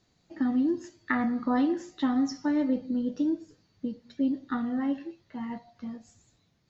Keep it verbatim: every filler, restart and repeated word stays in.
Comings and goings transfer with meetings between unlikely characters.